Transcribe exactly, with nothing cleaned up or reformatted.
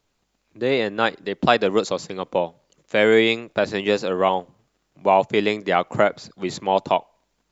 Day and night they ply the roads of Singapore ferrying passengers around while filling their cabs with small talk